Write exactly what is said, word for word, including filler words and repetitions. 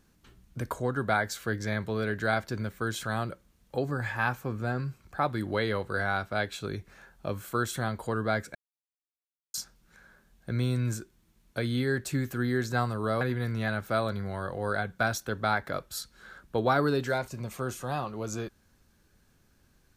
the quarterbacks, for example, that are drafted in the first round, over half of them, probably way over half actually, of first-round quarterbacks. It means a year, two, three years down the road, not even in the N F L anymore, or at best they're backups. But why were they drafted in the first round? Was it